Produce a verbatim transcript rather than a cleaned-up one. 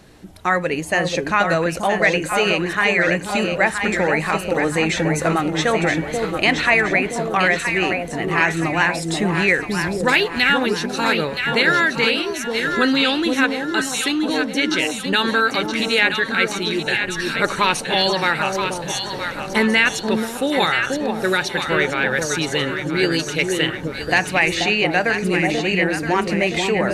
Arbody says Chicago is already seeing higher acute respiratory hospitalizations among children and higher rates of R S V than it has in the last two years. Right now in Chicago, there are days when we only have a single-digit number of pediatric I C U beds across all of our hospitals. And that's before the respiratory virus season really kicks in. That's why she and other community leaders want to make sure